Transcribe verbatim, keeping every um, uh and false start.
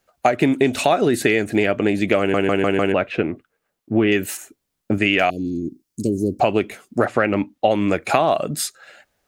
I can entirely see Anthony Albanese going in an election with the um, the Republic referendum on the cards.